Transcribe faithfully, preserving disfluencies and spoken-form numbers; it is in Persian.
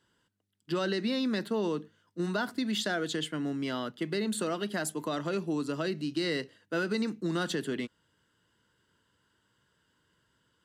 جالبی این متد اون وقتی بیشتر به چشممون میاد که بریم سراغ کسب و کارهای حوزه‌های دیگه و ببینیم اونا چطوری.